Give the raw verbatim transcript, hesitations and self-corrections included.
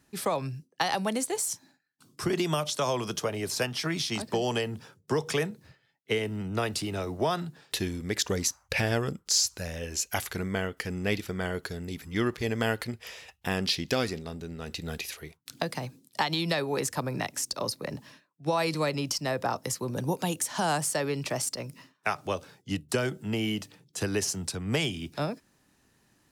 From? And when is this? Pretty much the whole of the twentieth century. She's okay. born in Brooklyn in nineteen oh one to mixed-race parents. There's African-American, Native American, even European-American, and she dies in London in nineteen ninety-three. Okay, and you know what is coming next, Oswin. Why do I need to know about this woman? What makes her so interesting? Ah, well, you don't need to listen to me. Oh.